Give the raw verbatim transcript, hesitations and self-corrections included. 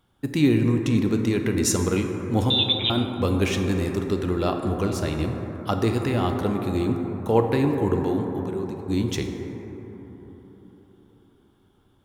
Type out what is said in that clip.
ആയിരത്തി എഴുന്നൂറ്റി ഇരുപത്തിയെട്ട് ഡിസംബറിൽ മുഹമ്മദ് ഖാൻ ബംഗഷിൻ്റെ നേതൃത്വത്തിലുള്ള മുഗൾ സൈന്യം അദ്ദേഹത്തെ ആക്രമിക്കുകയും കോട്ടയും കുടുംബവും ഉപരോധിക്കുകയും ചെയ്തു.